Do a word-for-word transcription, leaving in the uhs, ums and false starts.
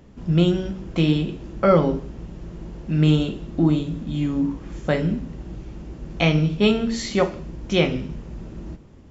Minh tế Earl mê uy yu phấn and Heng Siok Tian